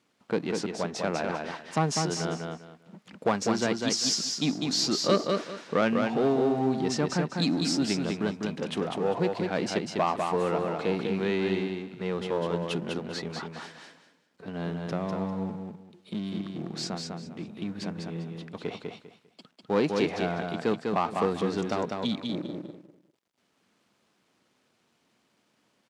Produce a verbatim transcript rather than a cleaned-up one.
个也是关下来了。暂时呢，关是在一四一五四二，然后也是要看一五四零能不能顶得住了。我会给他一些 buffer 了 ，OK， 因为没有说很准的东西嘛，可能到一五三零，一五三零 ，OK， 我会给他一个 buffer， 就是到一五。